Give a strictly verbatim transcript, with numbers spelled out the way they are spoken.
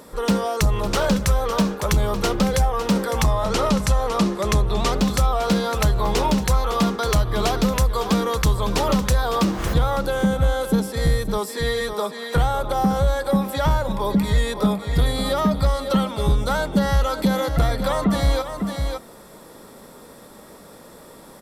Trata de confiar un poquito. Tú y yo contra el mundo entero. Quiero estar contigo.